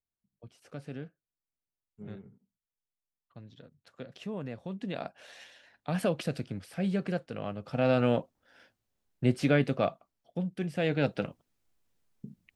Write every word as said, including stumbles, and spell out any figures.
落ち着かせる、うん、うん。感じだ。とか今日ね、本当にあ朝起きた時も最悪だったの。あの体の寝違いとか、本当に最悪だったの。